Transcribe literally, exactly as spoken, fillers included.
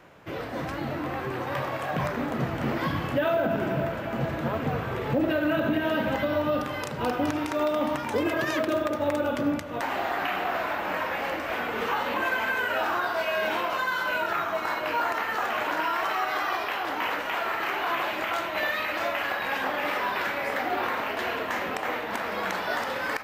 Y ahora sí, muchas gracias a todos, al público, un aplauso por favor a público.